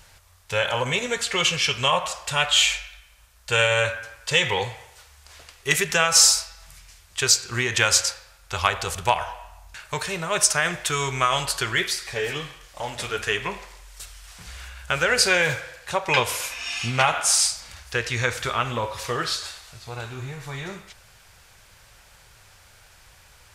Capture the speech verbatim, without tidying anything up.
The aluminium extrusion should not touch the table. If it does, just readjust the height of the bar. Okay, now it's time to mount the rib scale onto the table. And there is a couple of nuts that you have to unlock first. That's what I do here for you.